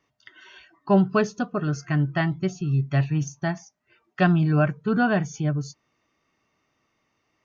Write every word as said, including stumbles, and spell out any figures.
Compuesto por los cantantes y guitarristas Camilo Arturo García Bustamante,